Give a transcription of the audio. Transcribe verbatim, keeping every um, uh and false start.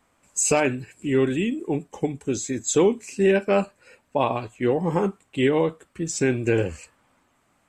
Sein Violin- und Kompositionslehrer war Johann Georg Pisendel.